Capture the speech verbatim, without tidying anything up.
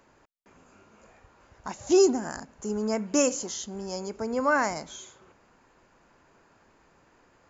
афина ты меня бесишь меня не понимаешь